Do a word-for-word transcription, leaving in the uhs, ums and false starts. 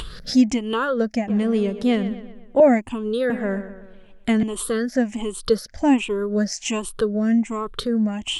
He did not look at Millie again, or come near her, and the sense of his displeasure was just the one drop too much.